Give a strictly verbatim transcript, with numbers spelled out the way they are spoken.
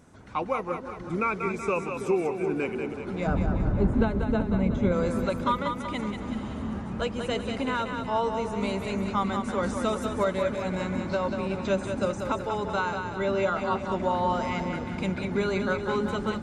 However, do not get yourself absorbed in the negative. Yeah, it's that's definitely true. It's the comments can, like you said, you can have all of these amazing comments who are so supportive, and then there'll be just those couple that really are off the wall and can be really hurtful and stuff like that.